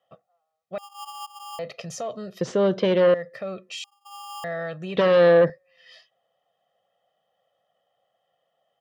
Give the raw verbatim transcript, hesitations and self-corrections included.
consultant, facilitator, coach, leader,